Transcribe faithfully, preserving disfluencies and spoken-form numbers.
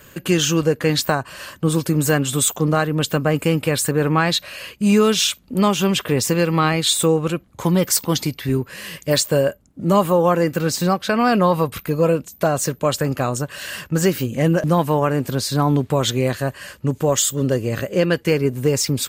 que ajuda quem está nos últimos anos do secundário, mas também quem quer saber mais. E hoje nós vamos querer saber mais sobre como é que se constituiu esta nova ordem internacional, que já não é nova, porque agora está a ser posta em causa. Mas, enfim, a nova ordem internacional no pós-guerra, no pós-segunda guerra. É matéria de décimo